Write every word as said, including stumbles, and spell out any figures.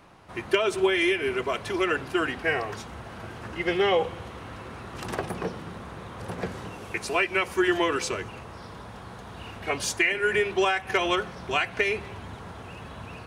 It does weigh in at about two hundred thirty pounds, even though it's light enough for your motorcycle. Comes standard in black color, black paint.